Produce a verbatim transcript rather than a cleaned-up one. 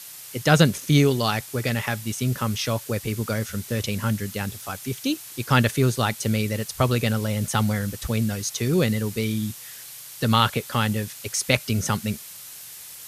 it doesn't feel like we're going to have this income shock where people go from thirteen hundred down to five fifty. It kind of feels like to me that it's probably going to land somewhere in between those two, and it'll be the market kind of expecting something